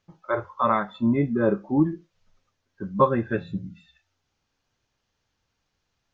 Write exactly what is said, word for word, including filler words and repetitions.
Ɣer tqerɛet-nni n larkul, tebbeɣ ifassen-is.